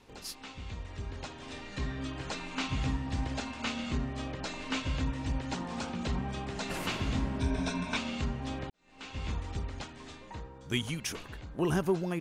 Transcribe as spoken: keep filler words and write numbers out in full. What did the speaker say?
The U-Truck will have a wide